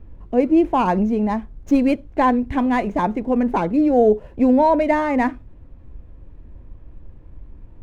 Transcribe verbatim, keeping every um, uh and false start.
เอ้ยพี่ฝากจริงๆนะชีวิตการทำงานอีกสามสิบคนมันฝากพี่อยู่อยู่โง่ไม่ได้นะ